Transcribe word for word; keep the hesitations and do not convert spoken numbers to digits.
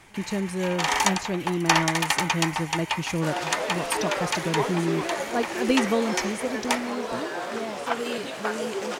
in terms of answering emails, in terms of making sure that what stock has to go to who? Like, are these volunteers that are doing all of that? Yeah, so we, we